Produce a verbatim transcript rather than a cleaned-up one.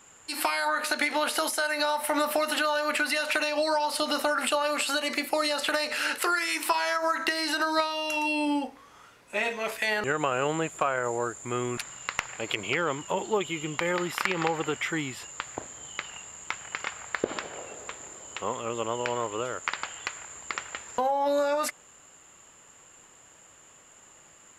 fireworks that people are still setting off from the fourth of July, which was yesterday, or also the third of July, which was the day before yesterday. Three firework days in a row. I hit my fan. You're my only firework, Moon. I can hear them. Oh, look, you can barely see them over the trees. Oh, there's another one over there. Oh, that was